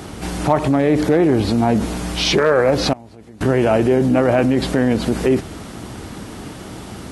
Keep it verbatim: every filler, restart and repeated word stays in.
talk to my eighth graders, and I, sure, that sounds like a great idea. Never had any experience with eighth